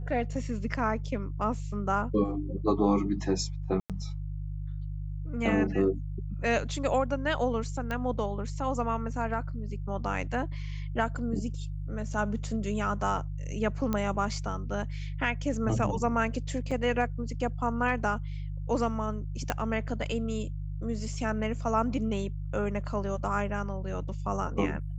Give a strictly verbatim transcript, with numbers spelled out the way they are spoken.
kalitesizlik hakim aslında. Bu da doğru bir tespit, evet. Yani evet, evet. E, çünkü orada ne olursa, ne moda olursa, o zaman mesela rock müzik modaydı. Rock müzik mesela bütün dünyada yapılmaya başlandı. Herkes mesela Hı-hı. o zamanki Türkiye'de rock müzik yapanlar da o zaman işte Amerika'da en iyi müzisyenleri falan dinleyip örnek alıyordu, hayran oluyordu falan yani.